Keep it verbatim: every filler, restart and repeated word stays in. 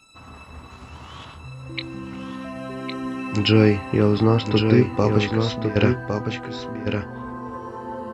Джой, я узнал, что Джой, ты папочка Сбера. Папочка Сбера.